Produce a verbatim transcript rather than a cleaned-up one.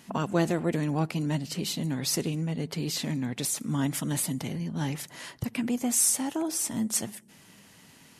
uh, whether we're doing walking meditation or sitting meditation or just mindfulness in daily life, there can be this subtle sense of